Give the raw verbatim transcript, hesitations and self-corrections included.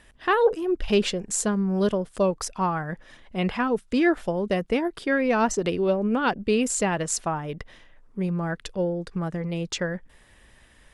How impatient some little folks are, and how fearful that their curiosity will not be satisfied, remarked Old Mother Nature.